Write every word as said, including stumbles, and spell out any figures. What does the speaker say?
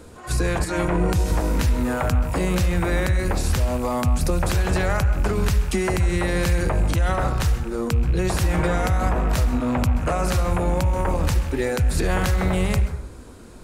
В сердце у меня и не верь словам, что твердят другие. Я люблю лишь тебя одну, разговор, бред, все они